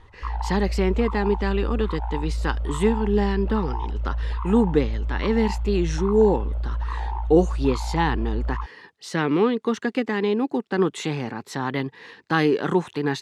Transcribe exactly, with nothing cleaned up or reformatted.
Saadakseen tietää, mitä oli odotettavissa Sur-l'Indanilta, Lubeelta, Eversti-Jouolta, ohjesäännöltä, samoin koska ketään ei nukuttanut Scheherazadeen tai ruhtinas